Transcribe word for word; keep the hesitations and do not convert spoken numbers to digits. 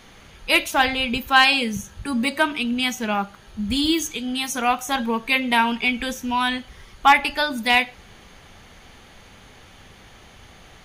It solidifies to become igneous rock. These igneous rocks are broken down into small particles that